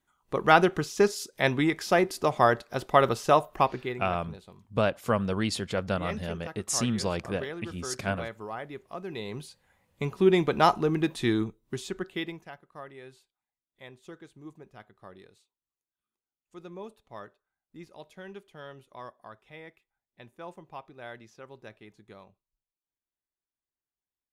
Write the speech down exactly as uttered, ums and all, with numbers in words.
but rather persists and re-excites the heart as part of a self-propagating um, mechanism. But from the research I've done on him, it, it seems like that he's kind of... by a variety of other names, including but not limited to reciprocating tachycardias and circus movement tachycardias. For the most part, these alternative terms are archaic and fell from popularity several decades ago.